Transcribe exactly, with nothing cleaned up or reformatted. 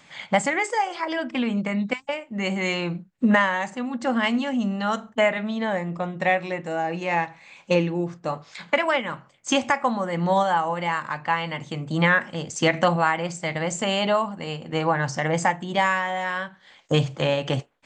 La cerveza es algo que lo intenté desde, nada, hace muchos años y no termino de encontrarle todavía el gusto. Pero bueno, sí está como de moda ahora acá en Argentina, eh, ciertos bares cerveceros de, de, bueno, cerveza tirada, este, que